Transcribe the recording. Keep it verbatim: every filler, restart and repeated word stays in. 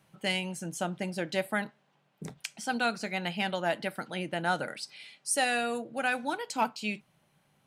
things, and some things are different. Some dogs are going to handle that differently than others. So what I want to talk to you